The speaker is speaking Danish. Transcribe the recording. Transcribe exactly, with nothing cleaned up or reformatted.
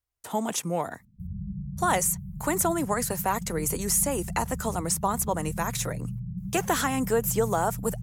so much more. Plus, Quince only works with factories that use safe, ethical, and responsible manufacturing. Get the high-end goods you'll love